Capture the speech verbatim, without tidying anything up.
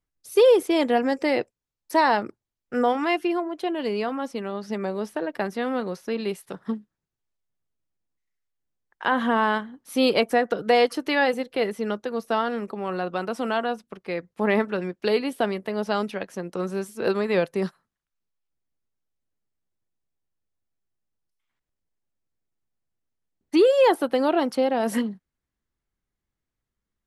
Sí, sí, realmente, o sea, no me fijo mucho en el idioma, sino si me gusta la canción, me gustó y listo. Ajá, sí, exacto. De hecho, te iba a decir que si no te gustaban como las bandas sonoras, porque, por ejemplo, en mi playlist también tengo soundtracks, entonces es muy divertido. Sí, hasta tengo rancheras.